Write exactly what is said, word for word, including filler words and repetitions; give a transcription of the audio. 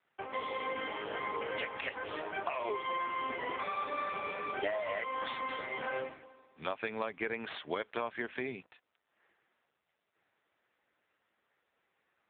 Oh. Next. Nothing like getting swept off your feet.